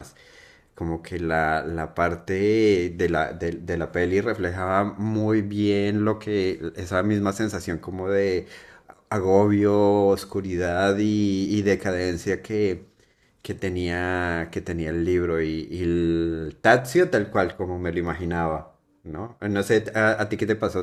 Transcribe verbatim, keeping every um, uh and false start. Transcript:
Como que la, la parte de la, de, de la peli reflejaba muy bien lo que, esa misma sensación como de agobio, oscuridad y, y decadencia que, que tenía, que tenía el libro y, y el Tazio tal cual como me lo imaginaba, ¿no? No sé, ¿a, a ti qué te pasó?